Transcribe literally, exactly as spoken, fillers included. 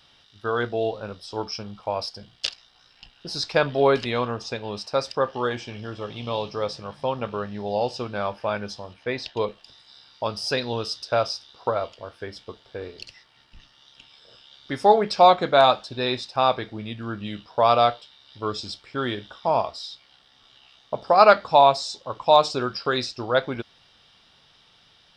variable and absorption costing. This is Ken Boyd, the owner of Saint Louis Test Preparation. Here's our email address and our phone number, and you will also now find us on Facebook on Saint Louis Test Prep, our Facebook page. Before we talk about today's topic, we need to review product versus period costs. A product costs are costs that are traced directly to